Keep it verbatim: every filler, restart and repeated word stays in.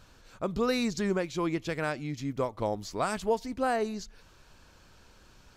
And please do make sure you're checking out youtube dot com slash Wossie Plays